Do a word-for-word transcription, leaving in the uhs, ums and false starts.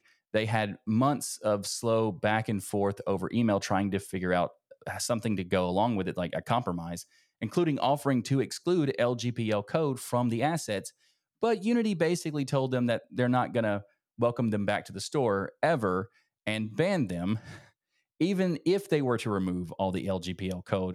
they had months of slow back and forth over email trying to figure out something to go along with it, like a compromise, including offering to exclude L G P L code from the assets. But Unity basically told them that they're not going to welcome them back to the store ever and ban them, even if they were to remove all the L G P L code